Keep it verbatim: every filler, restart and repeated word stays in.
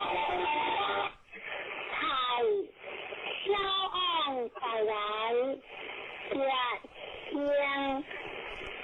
thầy Noel phải gái Việt Thiên